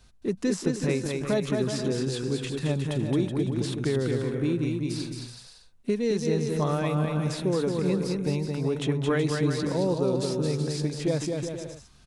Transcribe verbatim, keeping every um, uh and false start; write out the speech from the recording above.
It dissipates prejudices which tend to weaken the spirit of obedience. It is, in fine, a sort of instinct which embraces all those things suggested.